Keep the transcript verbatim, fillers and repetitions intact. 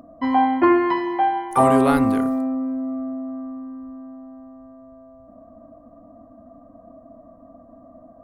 Auriolander.